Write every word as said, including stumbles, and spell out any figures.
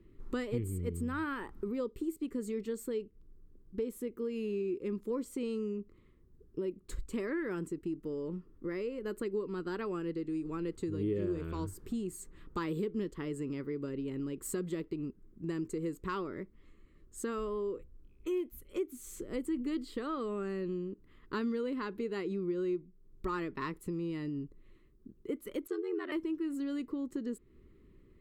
But it's mm-hmm. it's not real peace because you're just like basically enforcing like t- terror onto people, right? That's like what Madara wanted to do. He wanted to like yeah. do a false peace by hypnotizing everybody and like subjecting them to his power. So it's it's it's a good show, and I'm really happy that you really brought it back to me, and it's it's something that I think is really cool to just